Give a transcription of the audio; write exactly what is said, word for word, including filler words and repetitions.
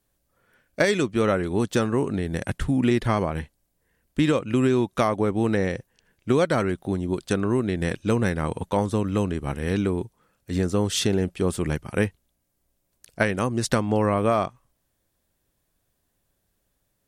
အဲ့လိုပြောတာတွေကိုကျွန်တော်တို့အနေနဲ့အထူးလေးထားပါတယ်ပြီးတော့လူတွေကိုကာကွယ်ဖို့နဲ့လိုအပ်တာတွေကူညီဖို့ကျွန်တော်တို့အနေနဲ့လုပ်နိုင်တာကိုအကောင်းဆုံးလုပ်နေပါတယ်လို့အရင်ဆုံးရှင်းလင်းပြောဆိုလိုက်ပါတယ်အဲ့ဒီနောက် Mister Mora က